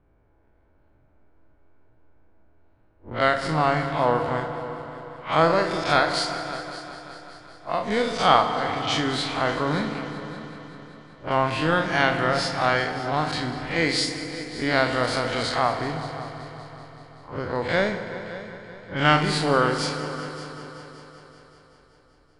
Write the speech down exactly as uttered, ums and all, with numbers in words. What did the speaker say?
X nine PowerPoint. Highlight the text. Up near the top, I can choose hyperlink. Down here in address, I want to paste the address I've just copied. Click OK. And now these words